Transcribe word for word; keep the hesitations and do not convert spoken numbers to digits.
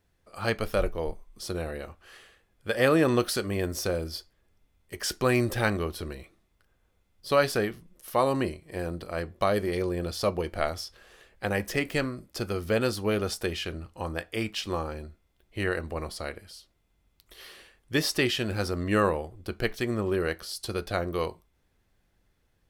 hypothetical scenario. The alien looks at me and says, "Explain tango to me." So I say, "Follow me," and I buy the alien a subway pass, and I take him to the Venezuela station on the H line here in Buenos Aires. This station has a mural depicting the lyrics to the tango